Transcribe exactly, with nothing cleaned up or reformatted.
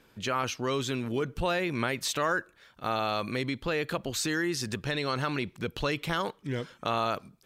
Josh Rosen would play, might start, uh, maybe play a couple series, depending on how many the play count. Yep. Uh,